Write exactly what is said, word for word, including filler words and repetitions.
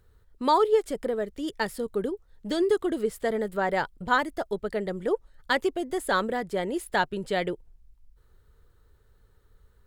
మౌర్య చక్రవర్తి అశోకుడు దుందుడుకు విస్తరణ ద్వారా భారత ఉపఖండంలో అతిపెద్ద సామ్రాజ్యాన్ని స్థాపించాడు.